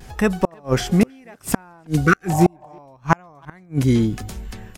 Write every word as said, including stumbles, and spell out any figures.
مراقب باش، میرقصند بعضی با هر آهنگی.